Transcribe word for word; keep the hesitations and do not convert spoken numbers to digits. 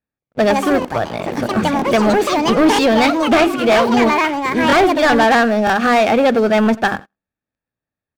だからスープはね、でも美味しいよね。美味しいよね。大好きだよ。もう大好きなラーメンが。はい、ありがとうございました。